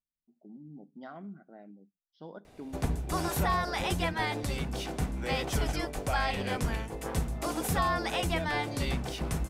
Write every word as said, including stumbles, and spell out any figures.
cũng một nhóm hoặc là một số ít chung. Ulusal egemenlik ve çocuk bayramı. Ulusal egemenlik